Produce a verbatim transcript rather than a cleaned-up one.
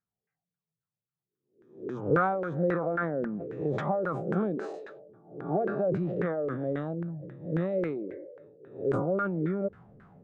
His brow is made of iron, his heart of flint. What does he care, man? Nay, is one unit.